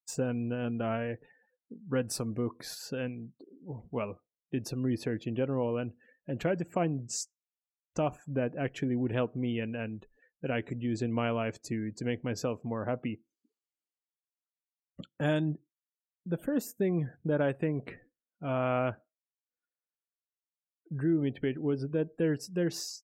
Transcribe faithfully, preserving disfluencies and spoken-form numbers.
and and I read some books and, well, did some research in general and, and tried to find stuff that actually would help me and, and that I could use in my life to, to make myself more happy. And the first thing that I think uh, drew me to it was that there's there's